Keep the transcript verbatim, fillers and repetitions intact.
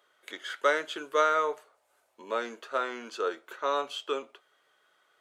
expansion valve maintains a constant